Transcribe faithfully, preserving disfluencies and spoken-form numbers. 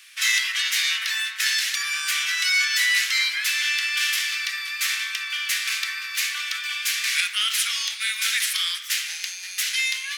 told me when he found the moon.